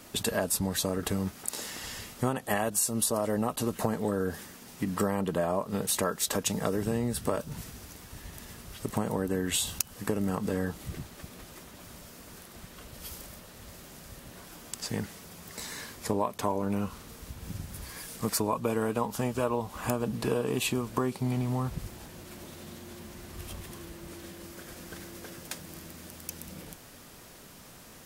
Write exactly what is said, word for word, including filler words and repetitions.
just to add some more solder to them. You want to add some solder, not to the point where you drown it out and it starts touching other things, but to the point where there's a good amount there. See, it's a lot taller now. Looks a lot better. I don't think that'll have an uh, issue of breaking anymore.